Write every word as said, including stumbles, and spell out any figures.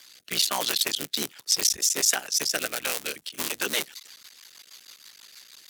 puissance de ces outils. C'est, c'est, c'est ça, c'est ça la valeur de, qui est donnée.